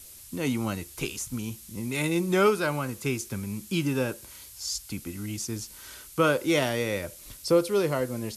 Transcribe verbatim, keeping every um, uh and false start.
No, you want to taste me. And, and it knows I want to taste them and eat it up. Stupid Reese's. But, yeah, yeah, yeah. So it's really hard when there's